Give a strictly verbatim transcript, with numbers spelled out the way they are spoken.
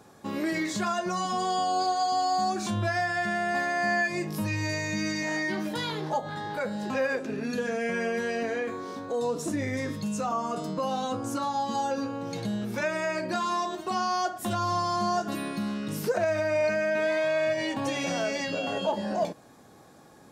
משלוש ביצים להוסיף קצת בצל וגם בצד זיתים